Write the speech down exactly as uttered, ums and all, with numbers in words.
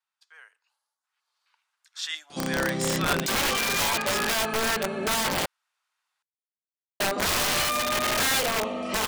She will bear a son.